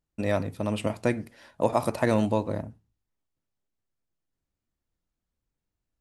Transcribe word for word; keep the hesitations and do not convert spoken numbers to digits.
يعني فانا مش محتاج اروح اخد حاجه من بره يعني.